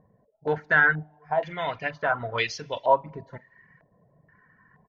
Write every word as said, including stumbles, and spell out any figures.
گفتند حجم آتش در مقایسه با آبی که تند